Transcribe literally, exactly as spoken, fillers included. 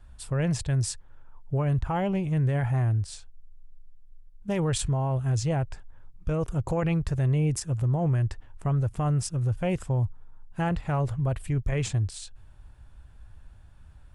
for instance, were entirely in their hands. They were small as yet, built according to the needs of the moment from the funds of the faithful, and held but few patients.